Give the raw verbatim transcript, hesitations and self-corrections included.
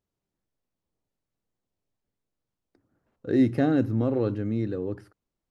اي كانت مرة جميلة وقت